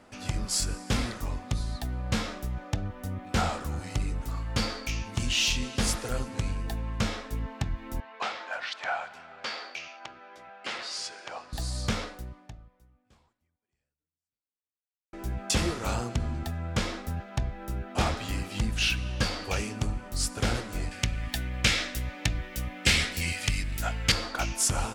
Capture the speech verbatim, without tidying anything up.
Родился и рос на руинах нищей страны, под дождями и слез. Тиран, объявивший войну стране, и не видно конца.